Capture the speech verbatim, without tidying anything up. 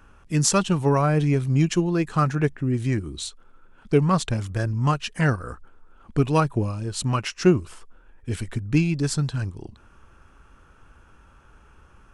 In such a variety of mutually contradictory views, there must have been much error, but likewise much truth, if it could be disentangled.